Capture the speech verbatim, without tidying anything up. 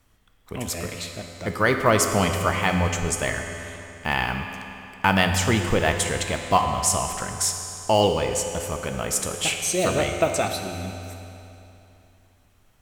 which okay. was great. That, that a great price point for how much was there. Um, and then three quid extra to get bottomless soft drinks. Always a fucking nice touch that's, yeah, for that, me. That's absolutely